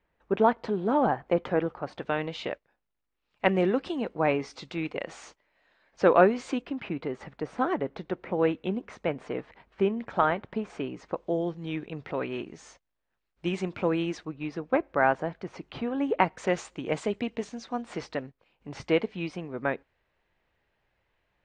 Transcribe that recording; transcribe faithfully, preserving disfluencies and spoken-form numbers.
would like to lower their total cost of ownership. And they're looking at ways to do this. So O C Computers have decided to deploy inexpensive, thin client P Cs for all new employees. These employees will use a web browser to securely access the S A P Business One system instead of using remote